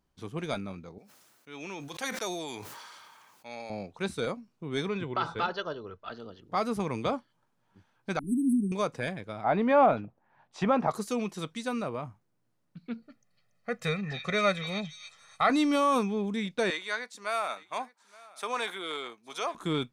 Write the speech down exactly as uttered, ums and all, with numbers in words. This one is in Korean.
그래서 소리가 안 나온다고. 오늘 못하겠다고 어 그랬어요. 왜 그런지 모르겠어요. 빠, 빠져가지고 그래. 빠져가지고. 빠져서 그런가? 나이 들어서 그런 것 같아. 애가. 아니면 집안 다크소울 못해서 삐졌나 봐. 하여튼 뭐 그래가지고 아니면 뭐 우리 이따 얘기하겠지만 어 저번에 그 뭐죠 그